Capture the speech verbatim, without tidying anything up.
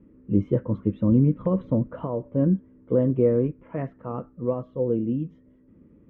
Les circonscriptions limitrophes sont Carleton, Glengarry, Prescott, Russell et Leeds.